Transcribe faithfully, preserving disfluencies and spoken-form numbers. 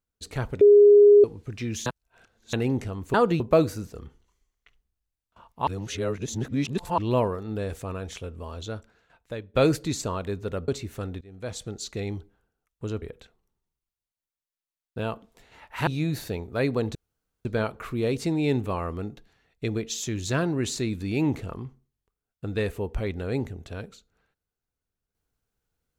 capital that would produce an income for. How do you both of them? Lauren, their financial advisor, they both decided that a equity-funded investment scheme was appropriate. Now, how do you think they went about creating the environment in which Suzanne received the income and therefore paid no income tax,